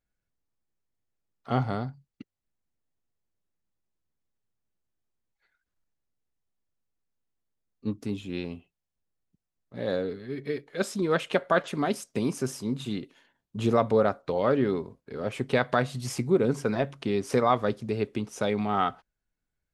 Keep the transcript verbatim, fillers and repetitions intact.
Aham. Entendi. É, é, é, assim, eu acho que a parte mais tensa, assim, de, de laboratório, eu acho que é a parte de segurança, né? Porque, sei lá, vai que de repente sai uma